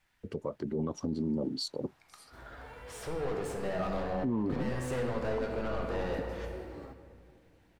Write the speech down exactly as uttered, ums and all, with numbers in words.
とかってどんな感じになるんですか？そうですね、あの、うん、よねん生の大学なので、